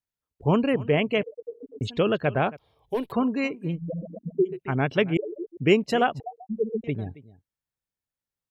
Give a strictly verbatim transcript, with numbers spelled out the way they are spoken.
Phone ᱨᱮ bank app install ᱟᱠᱟᱫᱟ ᱩᱱ ᱠᱷᱚᱱ ᱜᱮ ᱤᱧ ᱟᱱᱟᱴ ᱞᱟᱹᱜᱤᱫ ᱵᱮᱝᱠ ᱪᱟᱞᱟᱜ ᱛᱤᱧᱟ ᱾